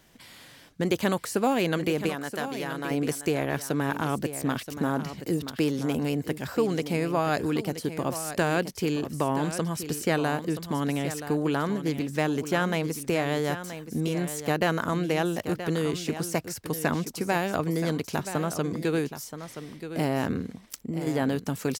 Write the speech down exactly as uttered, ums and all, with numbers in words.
Men det kan också vara inom det, det benet där vi gärna investerar som är arbetsmarknad, utbildning och integration. Det kan ju vara olika typer av stöd till barn som har speciella utmaningar i skolan. Vi vill väldigt gärna investera i att minska den andel, uppe nu i tjugosex procent tyvärr, av niondeklassarna som går ut eh, nian utan full